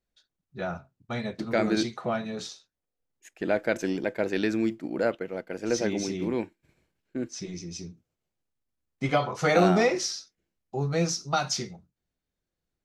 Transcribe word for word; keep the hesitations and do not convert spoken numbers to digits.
Ya, imagínate En uno cambio, por cinco años. es que la cárcel, la cárcel es muy dura, pero la cárcel es algo Sí, muy sí, duro. Mm, sí, sí, sí. Digamos, fuera un Nada, mes, un mes máximo.